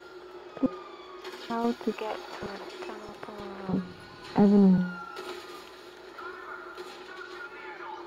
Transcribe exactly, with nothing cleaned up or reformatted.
How to get to Singapore Avenue.